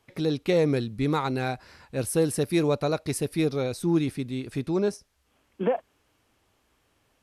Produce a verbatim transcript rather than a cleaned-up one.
الكامل بمعنى إرسال سفير وتلقي سفير سوري في في تونس؟ لا